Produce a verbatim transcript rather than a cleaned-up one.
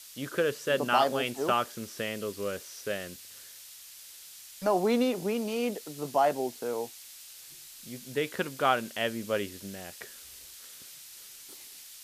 You could have said not wearing too? socks and sandals was a sin. No, we need we need the Bible too. You, they could have gotten everybody's neck.